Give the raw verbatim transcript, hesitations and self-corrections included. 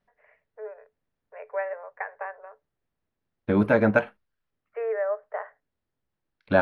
mm, me cuelgo cantando. ¿Te gusta cantar? Sí, me gusta. Claro.